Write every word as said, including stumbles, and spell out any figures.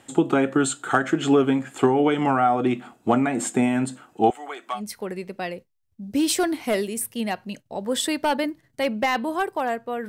diapers, cartridge living, throwaway morality, one night stands, overweight change করে দিতে পারে। ভীষণ হেলদি স্কিন আপনি অবশ্যই পাবেন, তাই ব্যবহার করার পর